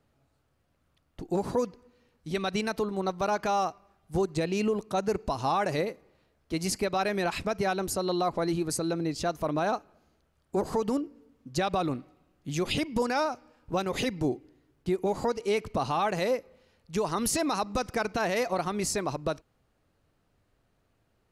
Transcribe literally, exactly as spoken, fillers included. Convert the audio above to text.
तो उहुद ये मदीनतुल मुनव्वरा का वो जलीलुल क़द्र पहाड़ है कि जिसके बारे में रहमत आलम सल्लल्लाहु अलैहि वसल्लम ने इरशाद फरमाया, उहुदुन जबलुन युहिब्बुना व नुहिब्बु, कि उहुद एक पहाड़ है जो हमसे मोहब्बत करता है और हम इससे मोहब्बत